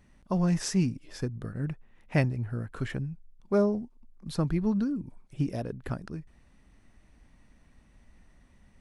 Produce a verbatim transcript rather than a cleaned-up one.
"Oh, I see," said Bernard, handing her a cushion. "Well, some people do," he added kindly.